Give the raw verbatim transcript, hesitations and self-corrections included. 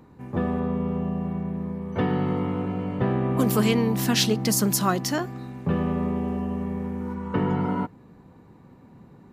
Und wohin verschlägt es uns heute?